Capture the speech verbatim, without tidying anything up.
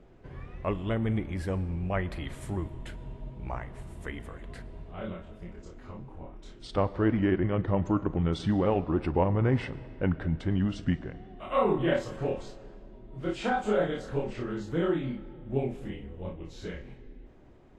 A lemon is a mighty fruit. My favorite. I like to think it's a kumquat. Stop radiating uncomfortableness, you eldritch abomination, and continue speaking. Oh, yes, of course. The chapter and its culture is very wolfy, one would say.